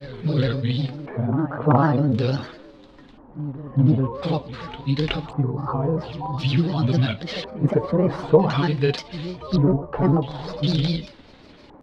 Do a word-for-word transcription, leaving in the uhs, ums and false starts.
whatever you find uh, the top, the top view on the map is a place so high that you cannot see